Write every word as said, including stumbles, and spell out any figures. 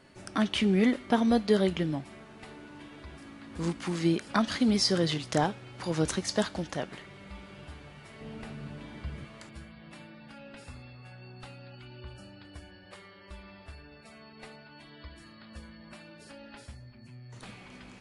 un cumul par mode de règlement. Vous pouvez imprimer ce résultat pour votre expert comptable.